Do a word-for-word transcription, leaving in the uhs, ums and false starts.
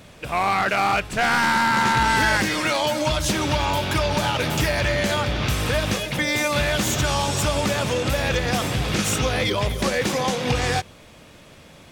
Heart attack! If you know what you want, go out and get it. If the feeling's strong, don't ever let it sway your way from where.